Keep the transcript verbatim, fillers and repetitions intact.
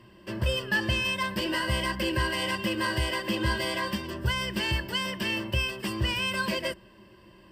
Primavera, primavera, primavera, primavera, primavera.